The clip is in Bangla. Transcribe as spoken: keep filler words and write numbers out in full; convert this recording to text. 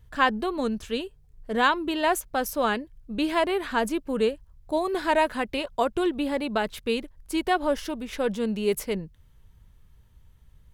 খাদ্যমন্ত্রী রামবিলাস পাসোয়ান বিহারের হাজিপুরে কৌনহারা ঘাটে অটল বিহারী বাজপেয়ীর চিতাভস্ম বিসর্জন দিয়েছেন।